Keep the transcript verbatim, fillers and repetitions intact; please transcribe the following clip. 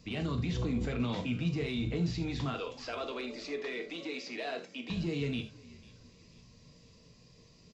Piano, Disco Inferno y D J Ensimismado. Sábado veintisiete, D J Sirat y D J Eni.